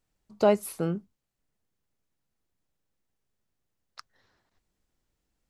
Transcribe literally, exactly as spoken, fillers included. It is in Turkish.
Muhtaçsın.